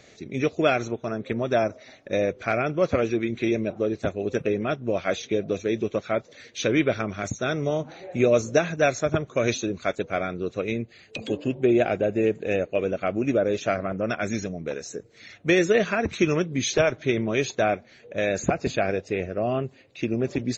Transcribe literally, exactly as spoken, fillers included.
اینجا خوب عرض بکنم که ما در پرند با توجه به اینکه یه مقداری تفاوت قیمت با هشت گرد داشت و این دو تا خط شبیه به هم هستن، ما یازده درصد هم کاهش دادیم خط پرند رو تا این خطوط به یه عدد قابل قبولی برای شهروندان عزیزمون برسه. به ازای هر کیلومتر بیشتر پیمایش در سطح شهر تهران کیلومتر